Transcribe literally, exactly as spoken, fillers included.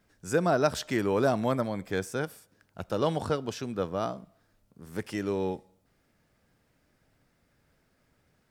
זה מהלך שכאילו עולה המון המון כסף, אתה לא מוכר בו שום דבר, וכאילו...